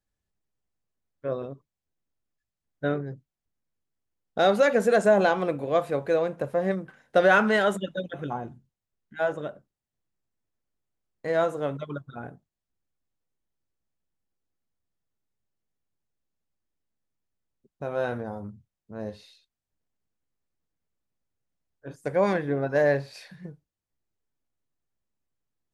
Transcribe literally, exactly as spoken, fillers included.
خلاص. تمام. انا بسألك اسئله سهله يا عم من الجغرافيا وكده وانت فاهم. طب يا عم، ايه اصغر دوله في العالم؟ ايه اصغر ايه اصغر دوله في العالم؟ تمام يا عم. ماشي. الثقافه مش ببلاش.